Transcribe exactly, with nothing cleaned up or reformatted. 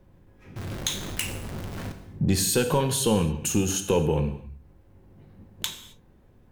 The second son too stubborn.